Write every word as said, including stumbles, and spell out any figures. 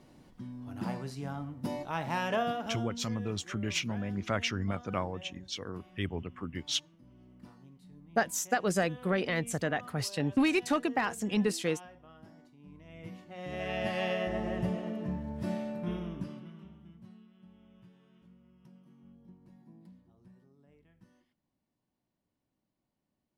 When I was young, I had a... to what some of those traditional manufacturing methodologies are able to produce. That's That was a great answer to that question. We did talk about some industries.